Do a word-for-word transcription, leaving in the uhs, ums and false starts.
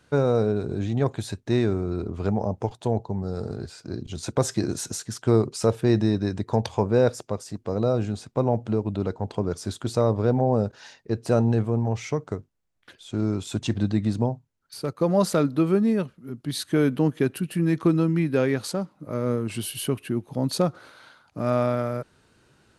Heu, j'ignore que c'était, heu, vraiment important comme, heu, c'est je ne sais pas ce que ce ce que ça fait des des des controverses par-ci par-là, je ne sais pas l'ampleur de la controverse. Est-ce que ça a vraiment, heu, été un événement choc, ce ce type de déguisement? Ça commence à le devenir, euh, puisque donc il y a toute une économie derrière ça. Euh, je suis sûr que tu es au courant de ça. Euh,